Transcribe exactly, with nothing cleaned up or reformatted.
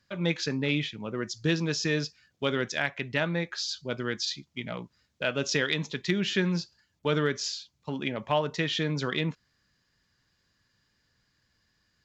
makes a nation, whether it's businesses, whether it's academics, whether it's, you know, uh, let's say our institutions, whether it's, you know, politicians or in